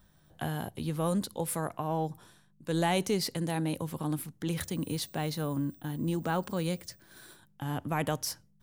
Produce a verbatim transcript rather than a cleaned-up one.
uh, je woont, of er al beleid is en daarmee of er al een verplichting is bij zo'n uh, nieuwbouwproject, uh, waar dat